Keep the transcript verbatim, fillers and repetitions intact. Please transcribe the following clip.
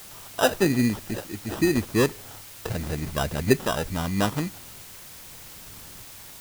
Also ist es geschildert wird, kann man weiter Witze Aufnahmen machen.